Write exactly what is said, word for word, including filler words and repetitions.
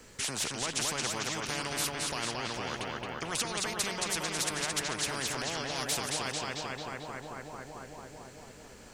Legislative Review Panel's final report. The result of eighteen months of industry experts hearing from all walks of life.